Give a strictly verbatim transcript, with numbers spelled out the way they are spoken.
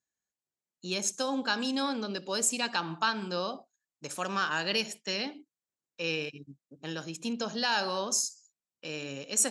Y es todo un camino en donde podés ir acampando de forma agreste eh, en los distintos lagos. Eh, es